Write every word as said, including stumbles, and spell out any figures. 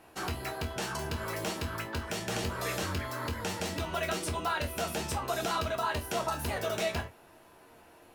눈물에 감추고 말했어. 수천 번을 마음으로 말했어. 밤새도록 애가